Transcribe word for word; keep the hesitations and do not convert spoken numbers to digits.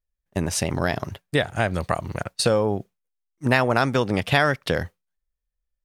in the same round. Yeah, I have no problem with that. So now when I'm building a character,